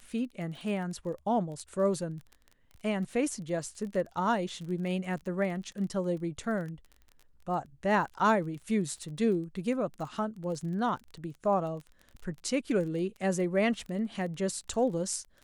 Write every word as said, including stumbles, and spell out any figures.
feet and hands were almost frozen, and Faye suggested that I should remain at the ranch until they returned, but that I refused to do. To give up the hunt was not to be thought of, particularly as a ranchman had just told us